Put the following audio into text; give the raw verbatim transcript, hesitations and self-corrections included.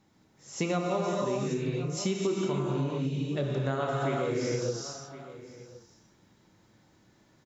Singapore's leading seafood company and banana freelancers.